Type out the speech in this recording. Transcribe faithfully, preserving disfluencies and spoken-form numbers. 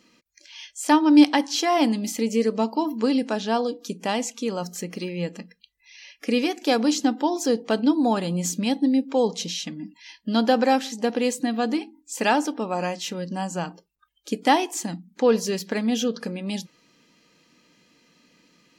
Самыми отчаянными среди рыбаков были, пожалуй, китайские ловцы креветок. Креветки обычно ползают по дну моря несметными полчищами, но, добравшись до пресной воды, сразу поворачивают назад. Китайцы, пользуясь промежутками между